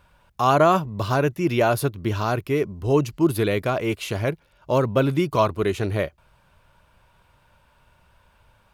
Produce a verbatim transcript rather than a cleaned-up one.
آراہ بھارتی ریاست بہار کے بھوجپور ضلع کا ایک شہر اور بلدی کارپوریشن ہے۔